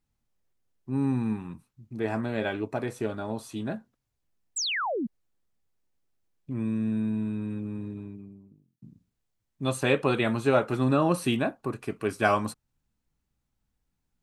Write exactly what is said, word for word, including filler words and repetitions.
Mm, déjame ver algo parecido a una bocina. Mm, no sé, podríamos llevar pues una bocina, porque pues ya vamos.